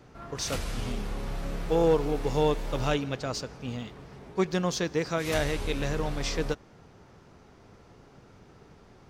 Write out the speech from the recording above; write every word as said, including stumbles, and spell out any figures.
उठ सकती हैं और वो बहुत तबाही मचा सकती हैं। कुछ दिनों से देखा गया है कि लहरों में शिद्दत